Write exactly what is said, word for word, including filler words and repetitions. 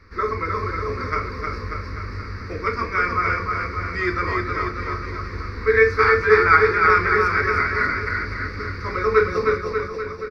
แล้วทำไมต้องเป็นผมนะครับผมก็ทำงานมาดีตลอดไม่ได้ขาดไม่ได้ลาไม่ได้สายไม่ได้สายทำไมต้องเป็นต้องเป็นต้องเป็น